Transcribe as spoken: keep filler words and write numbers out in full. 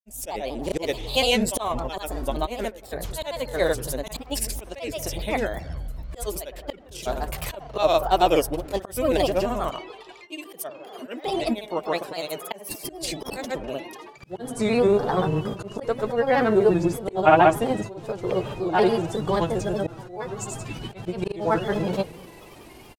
setting, you'll get hands-on lessons on the images, characters, and techniques for the face and hair. Feels like a of others will pursue a job. You can start ripping in your great clients as soon as you graduate. Once you um, complete the program and we will use the lessons, which will allow you to go into the course and be more for me.